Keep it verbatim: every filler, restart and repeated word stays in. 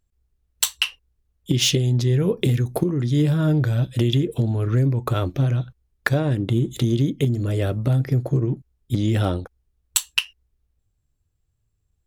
Ishengyero erikuru ry'eihanga riri omu rurembo Kampala kandi riri enyima ya banka enkuru y'eihanga.